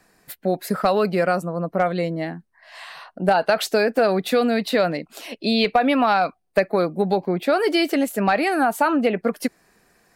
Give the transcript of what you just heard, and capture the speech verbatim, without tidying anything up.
по психологии разного направления. Да, так что это ученый-ученый. И помимо такой глубокой ученой деятельности, Марина на самом деле практикует